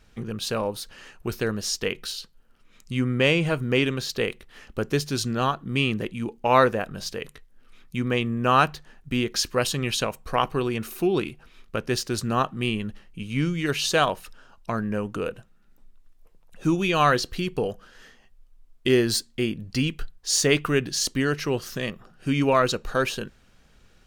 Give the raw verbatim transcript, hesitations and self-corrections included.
themselves with their mistakes. You may have made a mistake, but this does not mean that you are that mistake. You may not be expressing yourself properly and fully, but this does not mean you yourself are no good. Who we are as people is a deep, sacred, spiritual thing. Who you are as a person